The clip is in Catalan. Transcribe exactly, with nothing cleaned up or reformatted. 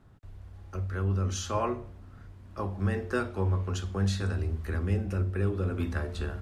El preu del sòl augmenta com a conseqüència de l'increment del preu de l'habitatge.